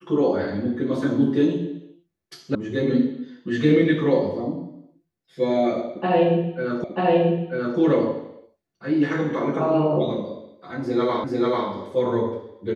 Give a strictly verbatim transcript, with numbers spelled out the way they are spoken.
قراءة، يعني ممكن مثلًا mood تاني لأ مش جاي من مش جاي منّي قراءة فاهمة؟ ف أيوه، آآ ك أيوه. آآ كورة بقى، أي حاجة متعلقة بالكورة آه. بالعب بقى، أنزل ألعب أنزل ألعب، أتفرّج